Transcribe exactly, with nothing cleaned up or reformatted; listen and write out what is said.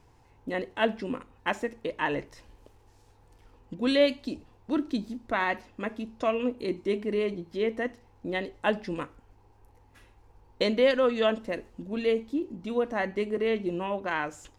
yani aljuma aset e alet guleki ɓurki jippaade maki tolno e degreji jeetati yani aljuma e ndeɗo yontere guleki diwata degreji nogas